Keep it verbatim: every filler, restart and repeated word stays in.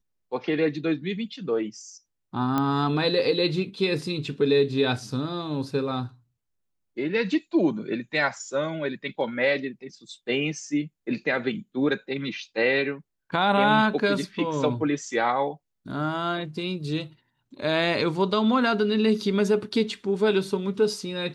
porque ele é de dois mil e vinte e dois. Ah, mas ele, ele é de que, assim, tipo, ele é de ação, sei lá. Ele é de tudo. Ele tem ação, ele tem comédia, ele tem suspense, ele tem aventura, tem mistério, tem um pouco de Caracas, ficção pô. policial. Ah, entendi. É, eu vou dar uma olhada nele aqui, mas é porque, tipo, velho, eu sou muito assim, né?